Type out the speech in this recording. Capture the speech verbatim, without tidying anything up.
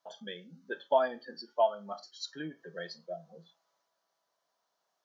mean that biointensive farming must exclude the raising of animals?